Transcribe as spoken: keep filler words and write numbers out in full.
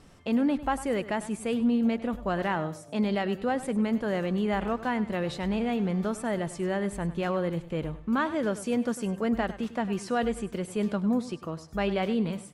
En un espacio de casi seis mil metros cuadrados, en el habitual segmento de Avenida Roca entre Avellaneda y Mendoza de la ciudad de Santiago del Estero. Más de doscientos cincuenta artistas visuales y trescientos músicos, bailarines,